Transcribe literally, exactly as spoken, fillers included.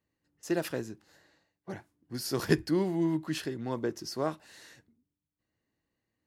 C'est la fraise. Voilà, vous saurez tout, vous vous coucherez moins bête ce soir.